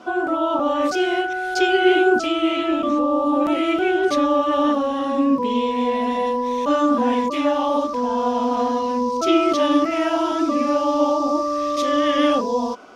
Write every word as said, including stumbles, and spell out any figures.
若见金睛如临枕边，分外交谈，金针良友知我。